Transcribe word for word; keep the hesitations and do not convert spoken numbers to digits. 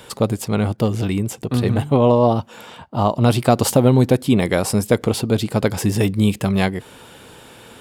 teď se jmenuje Hotel Zlín, se to přejmenovalo a, a ona říká, to stavil můj tatínek a já jsem si tak pro sebe říkal, tak asi Zedník tam nějak.